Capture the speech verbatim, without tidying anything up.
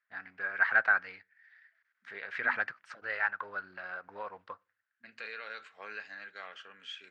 يعني برحلات عادية، في في إمم. رحلات اقتصادية يعني جوّه ال جوّه أوروبا. أنت إيه رأيك في حوار اللي إحنا نرجع على شرم الشيخ؟